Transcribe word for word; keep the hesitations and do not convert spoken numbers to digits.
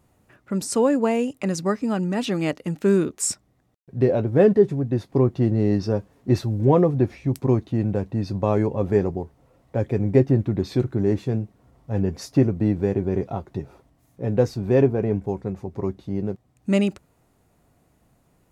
from soy whey and is working on measuring it in foods. The advantage with this protein is uh, it's one of the few proteins that is bioavailable, that can get into the circulation and it still be very, very active. And that's very, very important for protein. Many